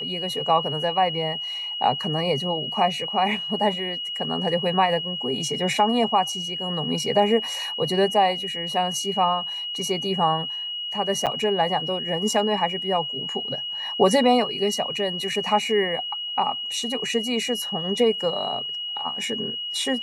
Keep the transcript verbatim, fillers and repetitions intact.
一个雪糕可能在外边啊、呃，可能也就五块十块，然后但是可能它就会卖得更贵一些，就是商业化气息更浓一些。但是我觉得在就是像西方这些地方，它的小镇来讲，都人相对还是比较古朴的。我这边有一个小镇，就是它是啊，十九世纪是从这个啊是是。